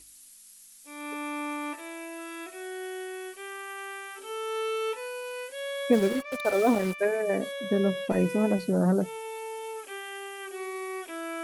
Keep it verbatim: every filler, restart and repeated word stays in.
Siento que escuchar a la gente de, de los países, de las ciudades, a las